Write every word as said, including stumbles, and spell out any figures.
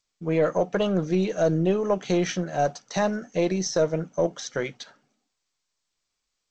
We are opening the a new location at ten eighty-seven Oak Street.